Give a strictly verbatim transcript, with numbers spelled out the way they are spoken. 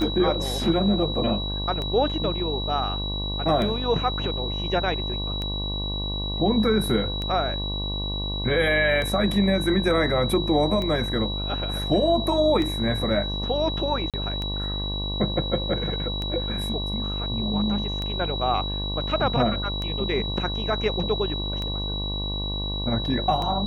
いや、知らなかったな。あの文字の量が、あの、はい、悠々白書の比じゃないですよ、今。本当です。はい。えー、最近のやつ見てないからちょっとわかんないですけど、相当多いですね、それ。相当多いですよ、はい。他に私好きなのが、まあ、ただバカなっていうので、はい、先駆け男塾とかしてます。先あ